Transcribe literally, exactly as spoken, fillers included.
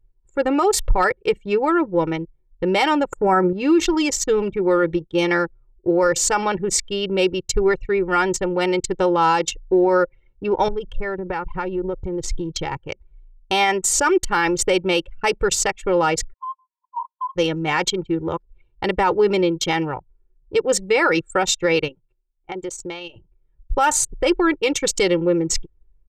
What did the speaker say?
For the most part, if you were a woman, the men on the form usually assumed you were a beginner or someone who skied maybe two or three runs and went into the lodge, or you only cared about how you looked in the ski jacket. And sometimes they'd make hypersexualized they imagined you looked and about women in general. It was very frustrating and dismaying. Plus, they weren't interested in women's skiing.